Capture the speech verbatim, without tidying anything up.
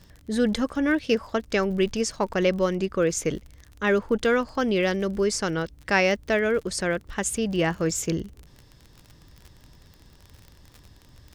যুদ্ধখনৰ শেষত তেওঁক ব্ৰিটিছসকলে বন্দী কৰিছিল আৰু সোতৰ শ নিৰান্নব্বৈ চনত কায়াট্টাৰৰ ওচৰত ফাঁচি দিয়া হৈছিল।